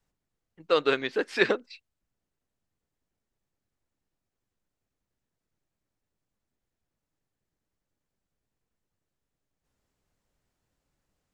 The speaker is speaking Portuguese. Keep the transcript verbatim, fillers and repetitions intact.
Então, dois mil e setecentos.